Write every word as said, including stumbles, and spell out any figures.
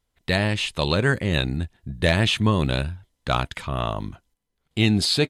dash the letter N dash Mona dot com. In six